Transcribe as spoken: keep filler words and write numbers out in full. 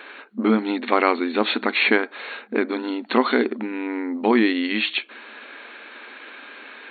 byłem w niej dwa razy i zawsze tak się do niej trochę boję iść.